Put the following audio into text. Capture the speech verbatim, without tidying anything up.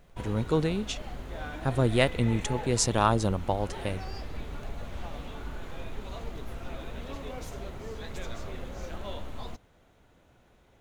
But wrinkled age? Have I yet in utopia set eyes on a bald head?